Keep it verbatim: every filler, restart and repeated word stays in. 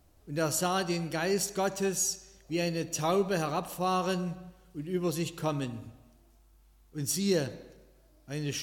Und er sah den Geist Gottes wie eine Taube herabfahren und über sich kommen. Und siehe, eine